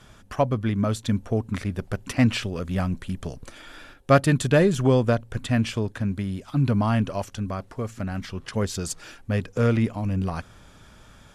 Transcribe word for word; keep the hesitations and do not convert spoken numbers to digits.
probably most importantly, the potential of young people. But in today's world, that potential can be undermined often by poor financial choices made early on in life.